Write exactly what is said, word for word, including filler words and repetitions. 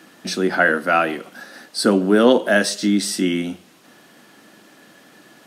potentially higher value. So will S G C